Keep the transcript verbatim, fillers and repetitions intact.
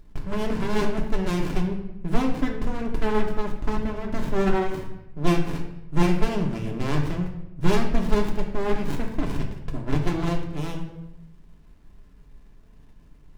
When I with the nation ventured to encourage those popular disorders which they vainly imagine they possessed authority sufficient to regulate and